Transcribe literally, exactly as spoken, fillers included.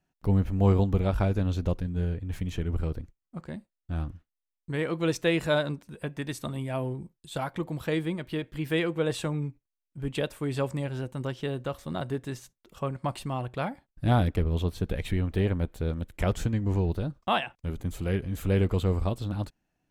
kom je op een mooi rond bedrag uit en dan zit dat in de, in de financiële begroting. Oké. Okay. Ja. Ben je ook wel eens tegen, dit is dan in jouw zakelijke omgeving, heb je privé ook wel eens zo'n budget voor jezelf neergezet en dat je dacht van, nou, dit is gewoon het maximale klaar? Ja, ik heb wel eens wat zitten experimenteren met, uh, met crowdfunding bijvoorbeeld, hè. Oh ja. We hebben het in het verleden, in het verleden ook al eens over gehad. Dat is een aantal